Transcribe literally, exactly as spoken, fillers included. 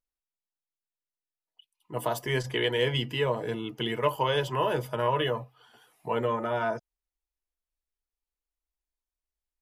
No fastidies que viene Eddie, tío. El pelirrojo es, ¿no? El zanahorio. Bueno, nada,